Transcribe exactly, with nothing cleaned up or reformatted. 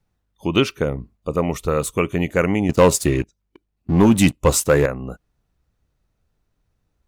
Худышка, потому что сколько ни корми, не толстеет. Нудит постоянно.